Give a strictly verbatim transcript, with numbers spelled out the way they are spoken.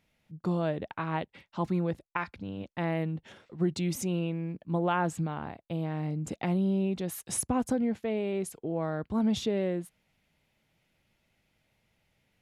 good at helping with acne and reducing melasma and any just spots on your face or blemishes.